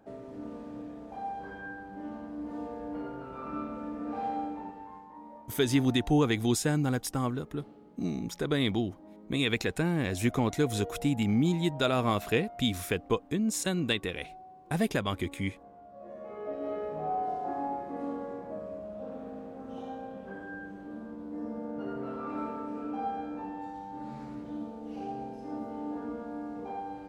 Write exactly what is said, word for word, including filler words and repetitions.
Vous faisiez vos dépôts avec vos scènes dans la petite enveloppe, là? Hum, c'était bien beau. Mais avec le temps, à ce vieux compte-là vous a coûté des milliers de dollars en frais, puis vous ne faites pas une scène d'intérêt. Avec la banque Q.